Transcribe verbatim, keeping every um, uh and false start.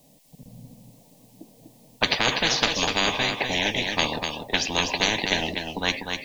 The campus of Mojave Community College is located in Lake